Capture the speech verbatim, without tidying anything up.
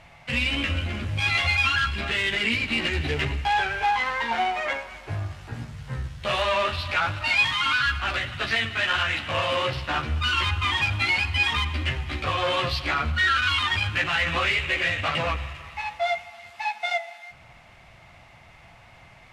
Tosca, aspetto sempre una risposta. Tosca, mi fai morire che fa fuoco.